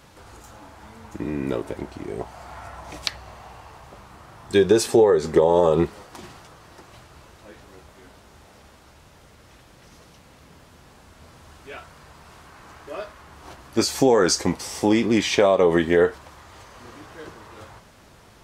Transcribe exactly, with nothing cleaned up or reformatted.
No, thank you. Dude, this floor is gone. Yeah. What? This floor is completely shot over here.